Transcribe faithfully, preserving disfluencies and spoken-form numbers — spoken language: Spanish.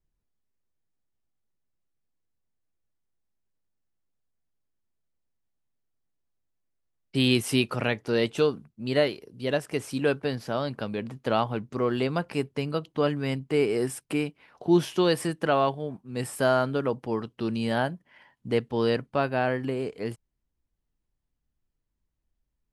Sí, sí, correcto. De hecho, mira, vieras que sí lo he pensado en cambiar de trabajo. El problema que tengo actualmente es que justo ese trabajo me está dando la oportunidad de poder pagarle el